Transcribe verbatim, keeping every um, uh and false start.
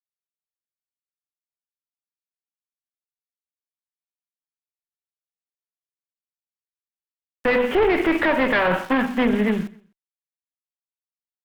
Perché ti è capitato?